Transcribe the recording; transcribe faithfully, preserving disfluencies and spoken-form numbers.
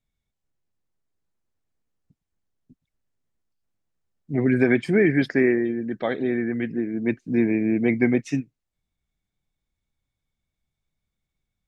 Mais vous les avez tués, juste les, les, pari- les, les, les, les- les mecs de médecine.